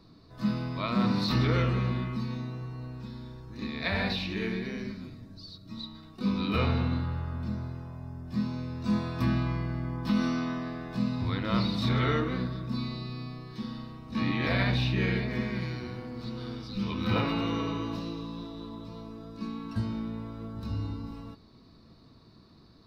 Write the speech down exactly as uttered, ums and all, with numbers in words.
while stirring the ashes of love. When I'm stirring the ashes of love.